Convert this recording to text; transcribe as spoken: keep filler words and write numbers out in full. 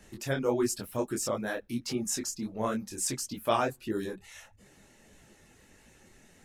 We tend always to focus on that eighteen sixty-one to sixty-five period.